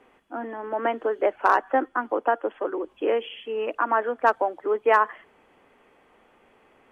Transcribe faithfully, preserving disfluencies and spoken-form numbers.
În momentul de față am căutat o soluție și am ajuns la concluzia